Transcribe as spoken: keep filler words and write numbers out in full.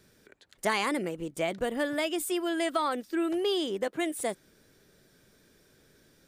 Diana may be dead, but her legacy will live on through me, the princess.